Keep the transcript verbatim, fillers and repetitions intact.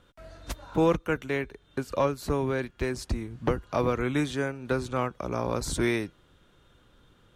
Pork cutlet is also very tasty, but our religion does not allow us to eat.